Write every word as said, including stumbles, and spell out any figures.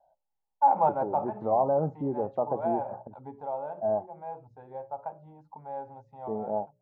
Ah, mano, é Tipo, Vitrola é toca-disco, assim, né? antiga, toca Tipo, é, disco. a vitrola é É, antiga mesmo, seria toca-disco mesmo, assim, eu sim, acho. é.